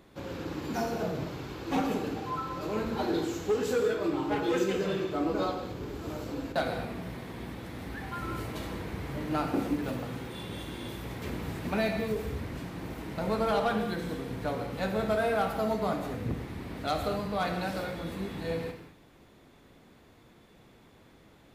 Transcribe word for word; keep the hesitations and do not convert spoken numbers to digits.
পরিষ্কার না দিলাম না মানে একটু তারপর তারা আবার রিকোয়েস্ট করবে যাওয়া এরপরে তারা রাস্তার মতো আনছে রাস্তার মতো আইন না তারা বলছি যে